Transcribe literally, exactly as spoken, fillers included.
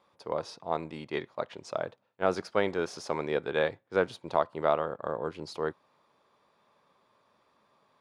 to us on the data collection side. And I was explaining to this to someone the other day, because I've just been talking about our, our origin story.